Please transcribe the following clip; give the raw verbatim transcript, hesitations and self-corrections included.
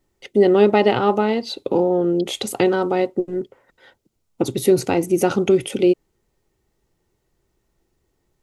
Ich bin ja neu bei der Arbeit und das Einarbeiten, also beziehungsweise die Sachen durchzulesen.